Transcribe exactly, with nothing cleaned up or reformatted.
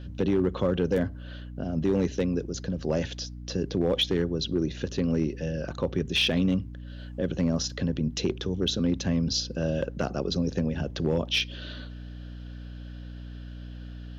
video recorder there. Um, the only thing that was kind of left to, to watch there was really fittingly uh, a copy of The Shining. Everything else had kind of been taped over so many times uh, that that was the only thing we had to watch.